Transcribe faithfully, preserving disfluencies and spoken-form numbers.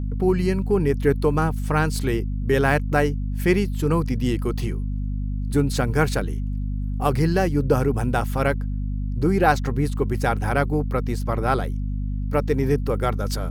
नेपोलियनको नेतृत्वमा फ्रान्सले बेलायतलाई फेरि चुनौती दिएको थियो, जुन सङ्घर्षले अघिल्ला युद्धहरूभन्दा फरक दुई राष्ट्रबिचको विचारधाराको प्रतिस्पर्धालाई प्रतिनिधित्व गर्दछ।